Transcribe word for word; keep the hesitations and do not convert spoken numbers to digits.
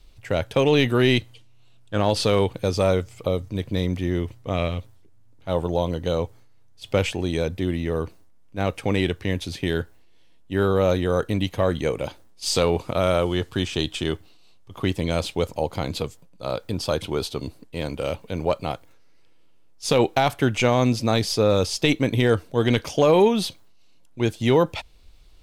track. Totally agree. And also, as I've, I've nicknamed you, uh, however long ago, especially uh, due to your now twenty-eight appearances here, you're uh, you're our IndyCar Yoda. So uh, we appreciate you bequeathing us with all kinds of uh, insights, wisdom, and uh, and whatnot. So after John's nice uh, statement here, we're going to close with your